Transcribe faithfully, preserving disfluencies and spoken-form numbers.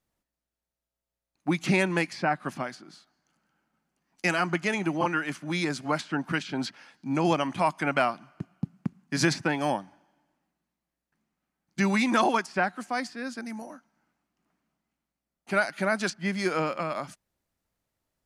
We can make sacrifices. And I'm beginning to wonder if we as Western Christians know what I'm talking about. Is this thing on? Do we know what sacrifice is anymore? Can I, can I just give you a, a